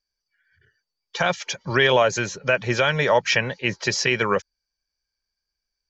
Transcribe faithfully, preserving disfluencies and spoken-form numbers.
Taft realizes that his only option is to see the reform.